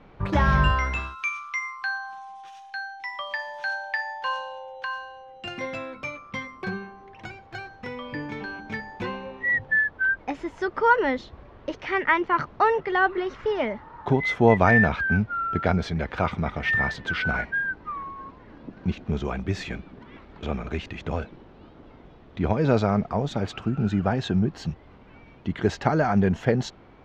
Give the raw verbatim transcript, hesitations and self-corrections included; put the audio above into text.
Klar. Es ist so komisch. Ich kann einfach unglaublich viel. Kurz vor Weihnachten begann es in der Krachmacherstraße zu schneien. Nicht nur so ein bisschen, sondern richtig doll. Die Häuser sahen aus, als trügen sie weiße Mützen. Die Kristalle an den Fenstern